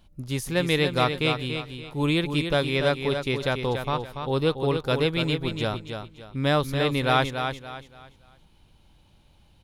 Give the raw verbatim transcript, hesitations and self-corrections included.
जिसलै मेरे गाह्कै गी कूरियर कीता गेदा कोई चेचा तोह्फा ओह्दे कोल कदें बी नेईं पुज्जा, में उसलै निराश ।